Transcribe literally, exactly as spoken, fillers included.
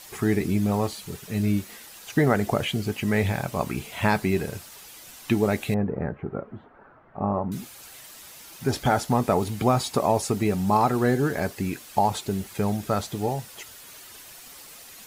free to email us with any screenwriting questions that you may have. I'll be happy to do what I can to answer those. Um, this past month, I was blessed to also be a moderator at the Austin Film Festival.